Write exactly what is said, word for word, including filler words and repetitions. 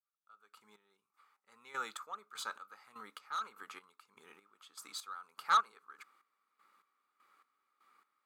of the community, and nearly twenty percent of the Henry County, Virginia community, which is the surrounding county of Ridgewood.